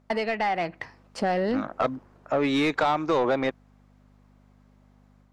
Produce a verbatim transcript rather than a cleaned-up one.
देगा डायरेक्ट। चल अब अब ये काम तो होगा मेरा।